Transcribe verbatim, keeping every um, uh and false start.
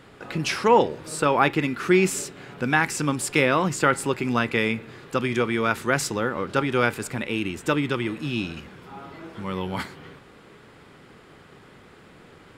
control. So I can increase the maximum scale. He starts looking like a W W F wrestler, or W W F is kind of eighties. W W E, more a little more.